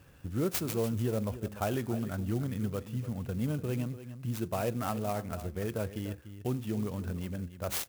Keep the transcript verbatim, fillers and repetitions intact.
Die Würze sollen hier dann noch Beteiligungen an jungen, innovativen Unternehmen bringen. Diese beiden Anlagen, also Welt A G und junge Unternehmen, das